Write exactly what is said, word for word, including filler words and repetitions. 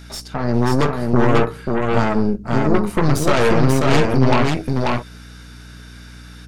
time we look for, for um, um, we look for Messiah, Messiah, and watch and watch.